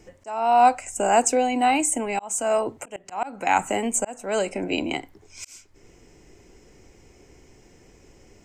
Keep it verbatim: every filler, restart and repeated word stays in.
The dog, so that's really nice. And we also put a dog bath in, so that's really convenient.